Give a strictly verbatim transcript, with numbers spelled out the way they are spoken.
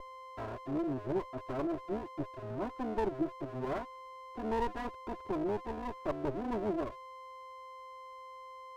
आपने मुझे अचानक ही इतना सुंदर गिफ्ट दिया कि मेरे पास कुछ कहने के लिए शब्द ही नहीं है।